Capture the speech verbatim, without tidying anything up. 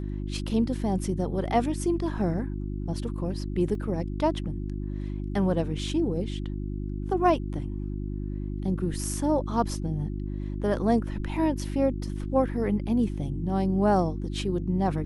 she came to fancy that whatever seemed to her must, of course, be the correct judgment, and whatever she wished, the right thing, and grew so obstinate that at length her parents feared to thwart her in anything, knowing well that she would never